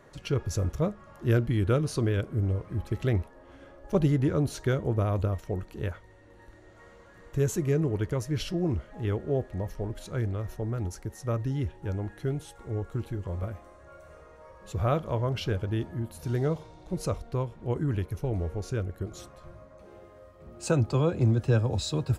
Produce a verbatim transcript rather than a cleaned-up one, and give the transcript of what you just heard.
kjøpesentre i en bydel som er under utvikling, fordi de ønsker å være der folk er. T C G Nordicas visjon er å åpne folks øyne for menneskets verdi gjennom kunst og kulturarbeid. Så her arrangerer de utstillinger, konserter og ulike former for scenekunst. Senteret inviterer også til